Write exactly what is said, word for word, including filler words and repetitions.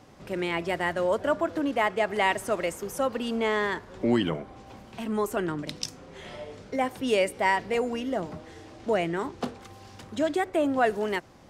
Que me haya dado otra oportunidad de hablar sobre su sobrina... Willow. Hermoso nombre. La fiesta de Willow. Bueno, yo ya tengo algunas...